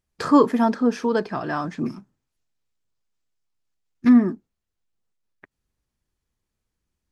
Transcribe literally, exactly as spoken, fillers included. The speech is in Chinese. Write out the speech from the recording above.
特非常特殊的调料是吗？嗯